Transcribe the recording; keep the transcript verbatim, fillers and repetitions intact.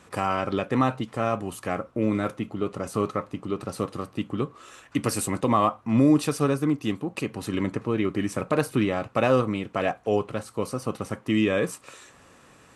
la temática, buscar un artículo tras otro artículo tras otro artículo. Y pues eso me tomaba muchas horas de mi tiempo que posiblemente podría utilizar para estudiar, para dormir, para otras cosas, otras actividades.